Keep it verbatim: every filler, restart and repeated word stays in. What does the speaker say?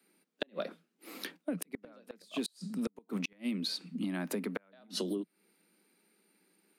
Anyway, I think about that's just the book of James. You know, I think about absolutely.